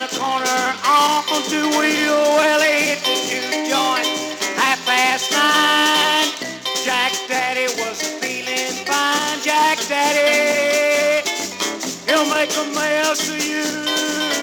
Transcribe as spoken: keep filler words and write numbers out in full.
The corner on to wheel, well, it's a juke joint, half past nine. Jack's daddy was feeling fine. Jack's daddy, he'll make a mess of you.